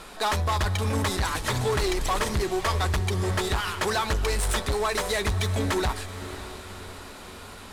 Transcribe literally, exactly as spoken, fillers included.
Gamba batunulira kikole balumye bubanga tukunyumira bulamu bw'ensi tewali yali tikugula